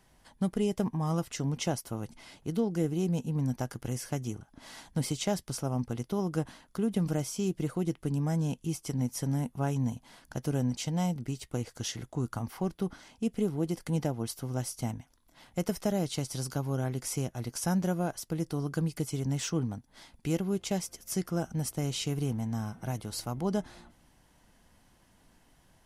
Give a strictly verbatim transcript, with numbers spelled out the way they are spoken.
но при этом мало в чем участвовать, и долгое время именно так и происходило. Но сейчас, по словам политолога, к людям в России приходит понимание истинной цены войны, которая начинает бить по их кошельку и комфорту и приводит к недовольству властями. Это вторая часть разговора Алексея Александрова с политологом Екатериной Шульман. Первую часть цикла «Настоящее время» на Радио Свобода